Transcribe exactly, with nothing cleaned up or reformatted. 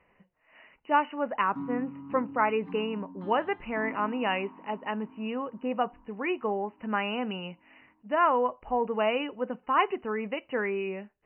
Joshua's absence from Friday's game was apparent on the ice as M S U gave up three goals to Miami, though pulled away with a five to three victory.